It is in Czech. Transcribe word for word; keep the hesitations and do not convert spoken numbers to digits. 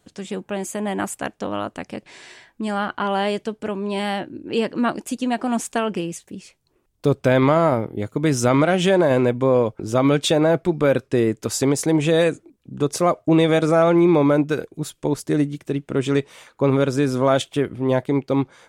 protože úplně se nenastartovala tak, jak měla, ale je to pro mě, jak, cítím jako nostalgii spíš. To téma jakoby zamražené nebo zamlčené puberty, to si myslím, že je docela univerzální moment u spousty lidí, kteří prožili konverzi, zvlášť v nějakém tom